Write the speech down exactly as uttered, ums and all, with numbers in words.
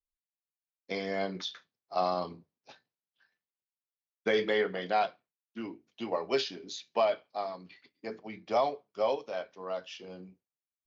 And, um, they may or may not do, do our wishes, but, um, if we don't go that direction,